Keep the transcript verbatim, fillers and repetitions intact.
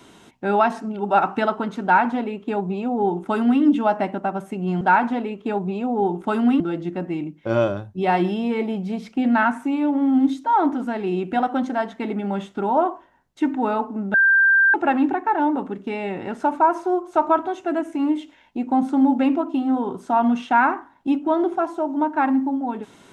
Eu acho que o- a- pela quantidade ali que eu vi, o- foi um índio até que eu estava seguindo. A quantidade ali que eu vi, o- foi um índio a dica dele. Ah, E aí ele diz que nasce uns tantos ali. E pela quantidade que ele me mostrou, tipo, eu para mim pra caramba, porque eu só faço, só corto uns pedacinhos e consumo bem pouquinho só no chá e quando faço alguma carne com molho.